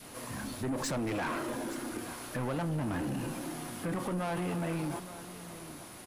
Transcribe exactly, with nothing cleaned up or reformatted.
Binuksan nila. Eh walang naman. Pero kunwari may